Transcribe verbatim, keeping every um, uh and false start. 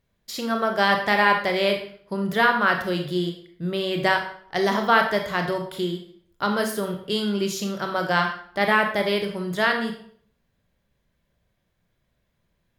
ꯂꯤꯁꯤꯡ ꯑꯃꯒ ꯇꯔꯥꯇꯔꯦꯠ ꯍꯨꯝꯗ꯭ꯔꯥꯃꯥꯊꯣꯢꯒꯤ ꯃꯦꯗ ꯑꯂꯥꯍꯕꯥꯗꯇ ꯊꯥꯗꯣꯛꯈꯤ ꯑꯃꯁꯨꯡ ꯏꯪ ꯂꯤꯁꯤꯡ ꯑꯃꯒ ꯇꯔꯥꯇꯔꯦꯠ ꯍꯨꯝꯗ꯭ꯔꯥꯅꯤꯊꯣꯢ